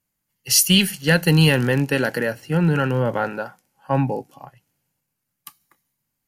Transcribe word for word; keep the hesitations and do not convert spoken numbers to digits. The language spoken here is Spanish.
Steve ya tenía en mente la creación de una nueva banda, Humble Pie.